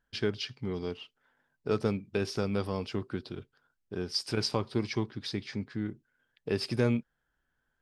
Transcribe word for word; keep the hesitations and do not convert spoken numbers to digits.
Dışarı çıkmıyorlar. Zaten beslenme falan çok kötü. E, stres faktörü çok yüksek çünkü eskiden